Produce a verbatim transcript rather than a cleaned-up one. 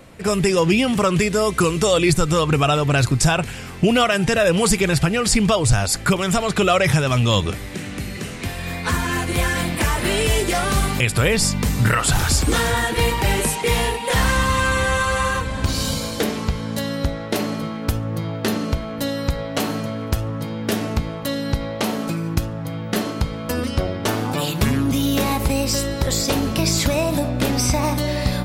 Contigo bien prontito, con todo listo, todo preparado para escuchar una hora entera de música en español sin pausas. Comenzamos con La Oreja de Van Gogh. Adrián Carrillo. Esto es Rosas. Madrid despierta. En un día de estos en que suelo pensar